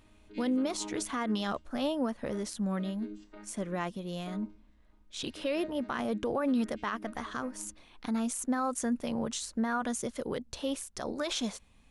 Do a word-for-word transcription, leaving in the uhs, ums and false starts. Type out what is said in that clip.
"When Mistress had me out playing with her this morning," said Raggedy Ann, "she carried me by a door near the back of the house, and I smelled something which smelled as if it would taste delicious.